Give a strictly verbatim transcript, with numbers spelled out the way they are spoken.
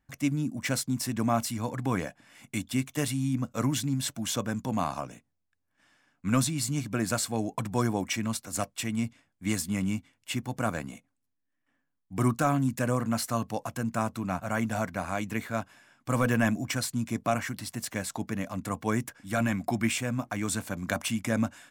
aktivní účastníci domácího odboje, i ti, kteří jim různým způsobem pomáhali. Mnozí z nich byli za svou odbojovou činnost zatčeni, vězněni či popraveni. Brutální teror nastal po atentátu na Reinharda Heydricha, provedeném účastníky parašutistické skupiny Anthropoid Janem Kubišem a Josefem Gabčíkem